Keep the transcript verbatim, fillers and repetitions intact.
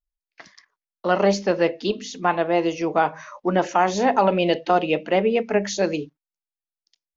La resta d'equips van haver de jugar una fase eliminatòria prèvia per accedir.